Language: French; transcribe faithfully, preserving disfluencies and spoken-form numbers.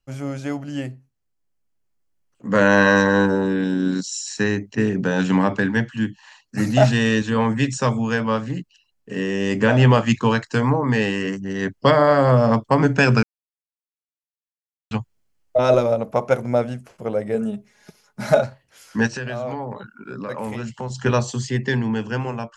Je- J'ai oublié. Ben, c'était, ben, je me rappelle même plus. J'ai dit, j'ai, j'ai envie de savourer ma vie et gagner ma vie correctement, mais pas, pas me perdre. Voilà, voilà, pas perdre ma vie pour la gagner. Mais Ah, sérieusement, là, en vrai, sacré. je pense que la société nous met vraiment la